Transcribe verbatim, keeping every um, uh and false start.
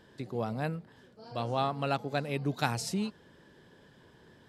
Keuangan bahwa melakukan edukasi